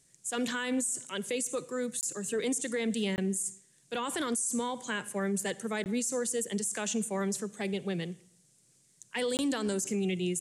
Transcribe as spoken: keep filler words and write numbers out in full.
sometimes on Facebook groups or through Instagram D Ms, but often on small platforms that provide resources and discussion forums for pregnant women. I leaned on those communities